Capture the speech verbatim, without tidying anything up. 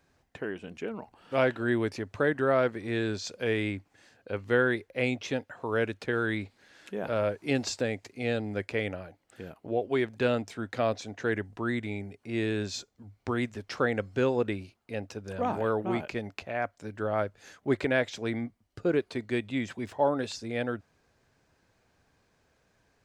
terriers in general. I agree with you. Prey drive is a a very ancient hereditary yeah. uh, instinct in the canine. Yeah. What we have done through concentrated breeding is breed the trainability into them, right, where right. we can cap the drive. We can actually put it to good use. We've harnessed the energy